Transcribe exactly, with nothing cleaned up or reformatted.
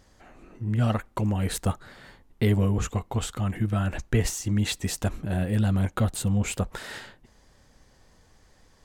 jarkkomaista, ei voi uskoa koskaan hyvään pessimististä elämän katsomusta.